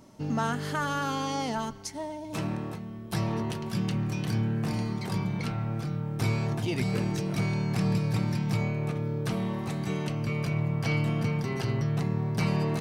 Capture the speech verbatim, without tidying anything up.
my high octane. Get it, Chris.